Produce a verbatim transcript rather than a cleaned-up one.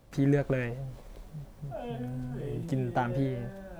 พี่เลือกเลยกินตามพี่